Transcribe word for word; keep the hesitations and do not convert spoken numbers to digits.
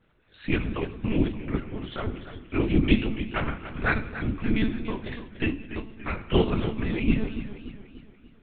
Siendo muy responsables, los invito a dar cumplimiento estricto a todas las medidas